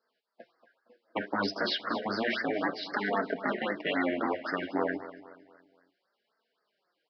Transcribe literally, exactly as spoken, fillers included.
It was this proposition that stirred the public and doctrine flow.